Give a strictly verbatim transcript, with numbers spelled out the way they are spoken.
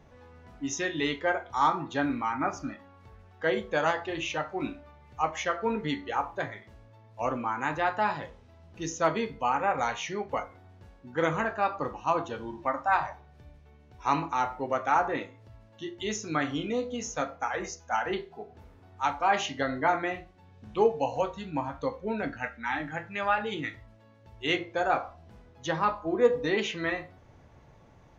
इसे लेकर आम जनमानस में कई तरह के शकुन अपशकुन भी व्याप्त हैं और माना जाता है कि सभी बारह राशियों पर ग्रहण का प्रभाव जरूर पड़ता है। हम आपको बता दें कि इस महीने की सत्ताईस तारीख को आकाश गंगा में दो बहुत ही महत्वपूर्ण घटनाएं घटने वाली हैं। एक तरफ जहां पूरे देश में